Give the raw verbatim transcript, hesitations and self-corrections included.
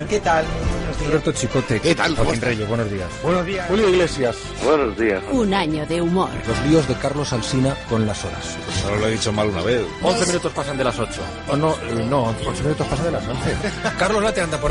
¿Qué tal? Buenos días. Roberto Chicote. ¿Qué tal? Joaquín Reyes, buenos días. Buenos días. Julio Iglesias. Buenos días. Un año de humor. Los líos de Carlos Alsina con las horas. Pues no lo he dicho mal una vez. once minutos pasan de las ocho. O no, no, once minutos pasan de las once. Carlos Late anda por